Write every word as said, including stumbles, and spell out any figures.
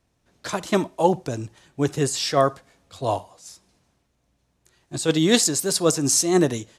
cut him open with his sharp claws. And so to Eustace, this was insanity.